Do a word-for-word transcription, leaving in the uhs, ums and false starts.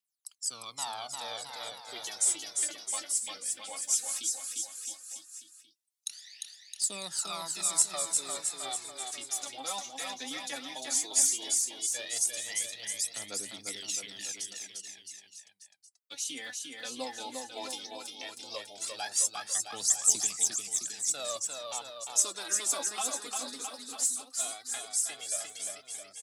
So now, now, now we can see what's new and what's fit. So uh, this is how to um, fit the model, and you can also see the estimate and standard deviation. So here, here, the logo body and the logo lifespan across significantly. So, um, so the result output looks uh, kind of similar to